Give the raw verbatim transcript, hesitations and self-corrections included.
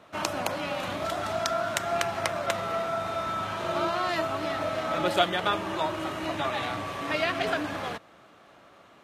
係咪上面一班落頭頭嚟啊？係啊，喺上面。